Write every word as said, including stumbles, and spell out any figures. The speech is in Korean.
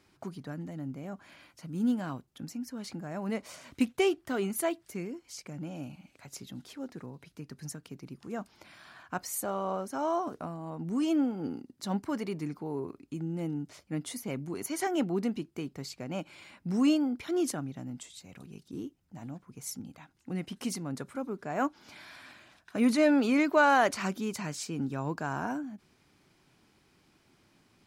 바꾸기도 한다는데요. 자, 미닝아웃 좀 생소하신가요? 오늘 빅데이터 인사이트 시간에 같이 좀 키워드로 빅데이터 분석해드리고요. 앞서서 어, 무인 점포들이 늘고 있는 이런 추세, 무, 세상의 모든 빅데이터 시간에 무인 편의점이라는 주제로 얘기 나눠보겠습니다. 오늘 빅퀴즈 먼저 풀어볼까요? 요즘 일과 자기 자신, 여가